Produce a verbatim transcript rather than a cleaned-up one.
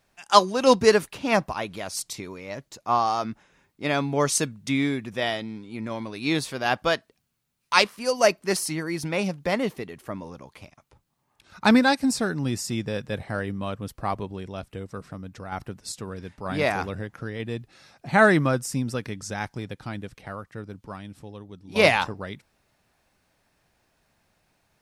a little bit of camp, I guess, to it. Um, you know, more subdued than you normally use for that. But I feel like this series may have benefited from a little camp. I mean, I can certainly see that that Harry Mudd was probably left over from a draft of the story that Bryan yeah. Fuller had created. Harry Mudd seems like exactly the kind of character that Bryan Fuller would love yeah. to write.